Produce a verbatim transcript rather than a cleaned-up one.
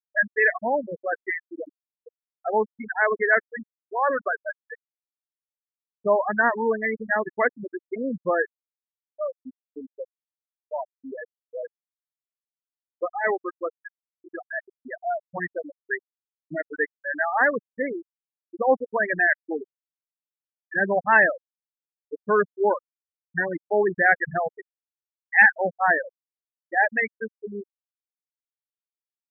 and stayed at home with less chance to get. I've also seen Iowa get actually slaughtered by Penn State. So I'm not ruling anything out of the question with this game, but uh, but Iowa versus West Virginia, uh, twenty-seven to three, my prediction there. Now Iowa State is also playing a M A C school, and as Ohio, the Curtis Warwick, apparently fully back and healthy at Ohio. That makes this team